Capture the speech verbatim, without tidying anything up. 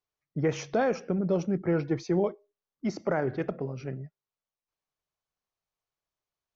Я считаю, что мы должны прежде всего исправить это положение.